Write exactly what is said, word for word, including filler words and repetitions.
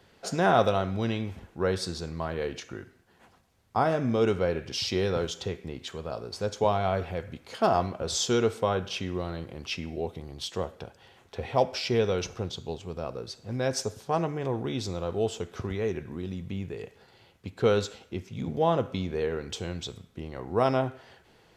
Now that I'm winning races in my age group, I am motivated to share those techniques with others. That's why I have become a certified Chi running and Chi walking instructor, to help share those principles with others. And that's the fundamental reason that I've also created Really Be There. Because if you want to be there in terms of being a runner,